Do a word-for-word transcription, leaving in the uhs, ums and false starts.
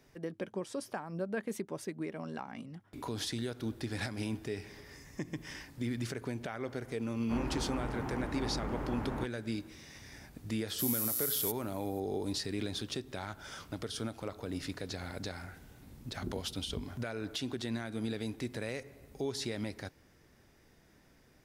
del percorso standard che si può seguire online. Consiglio a tutti veramente di, di frequentarlo, perché non, non ci sono altre alternative salvo appunto quella di, di assumere una persona o inserirla in società, una persona con la qualifica già, già, già a posto, insomma. Dal cinque gennaio duemilaventitré o si è M E C A